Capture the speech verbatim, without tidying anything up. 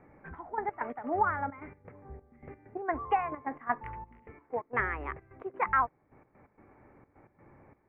เขาควรจะแต่งแต่เมื่อวานแล้วไหมนี่มันแกล้งกันชัดๆพวกนายอ่ะคิดจะเอา